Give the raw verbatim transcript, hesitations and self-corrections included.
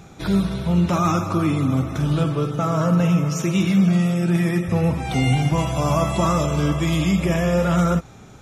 ਹੁੰਦਾ कोई मतलब ਤਾਂ नहीं सी मेरे तो तू वफा पाल दी गैरां